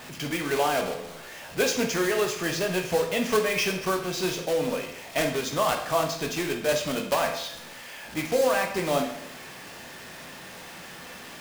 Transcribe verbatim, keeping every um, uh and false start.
to be reliable. This material is presented for information purposes only and does not constitute investment advice. Before acting on